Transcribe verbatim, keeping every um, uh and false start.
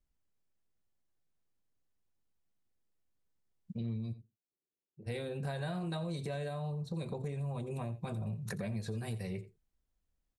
Ừ. Thì thời đó đâu có gì chơi đâu, suốt ngày coi phim không mà, nhưng mà quan trọng kịch bản ngày xưa nó hay thiệt.